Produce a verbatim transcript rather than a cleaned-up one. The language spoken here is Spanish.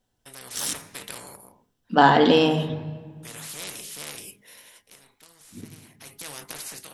pero, Vale. pero heavy, heavy. Entonces, hay que aguantarse todo